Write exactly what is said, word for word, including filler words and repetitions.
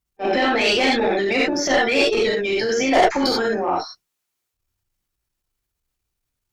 On permet également de mieux conserver et de mieux doser la poudre noire.